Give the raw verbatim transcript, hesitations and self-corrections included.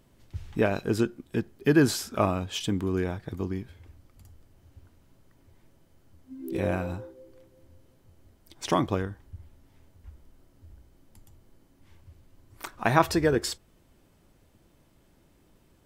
Yeah, is it? It it is uh, Shtymbuliak, I believe. Yeah, strong player. I have to get exp